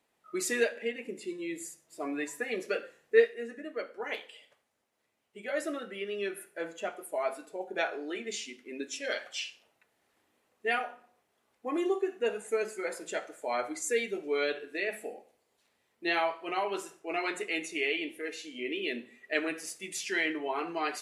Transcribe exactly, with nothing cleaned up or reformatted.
we see that Peter continues some of these themes, but there, there's a bit of a break. He goes on at the beginning of, of chapter five to talk about leadership in the church. Now, when we look at the first verse of chapter five, we see the word therefore. Now, when I was when I went to N T E in first year uni and, and went to did Strand one, my